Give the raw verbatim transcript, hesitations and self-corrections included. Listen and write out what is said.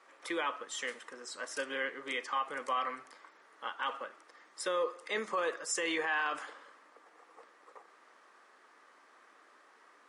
two output streams because I said there would be a top and a bottom uh, output. So input, let's say you have